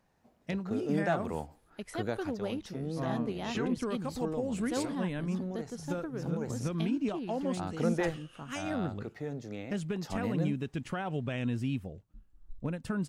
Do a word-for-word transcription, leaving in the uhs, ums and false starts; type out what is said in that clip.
그 응답으로 그가 가져온 충성을 아, 그런데 아, 그 표현 중에 전에는